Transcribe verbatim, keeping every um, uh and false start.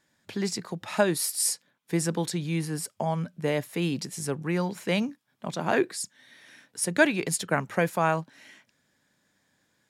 political posts visible to users on their feed. This is a real thing, not a hoax. So go to your Instagram profile,